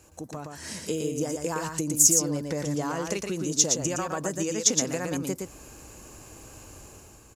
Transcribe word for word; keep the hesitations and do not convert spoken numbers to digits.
e di attenzione per gli altri, quindi c'è di roba da dire, ce n'è veramente